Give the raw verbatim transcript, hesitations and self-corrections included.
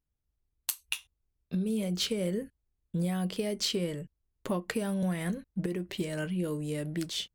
Mia acel nyanga ki acel pok ki angwen bedo pyera aryo wiye abic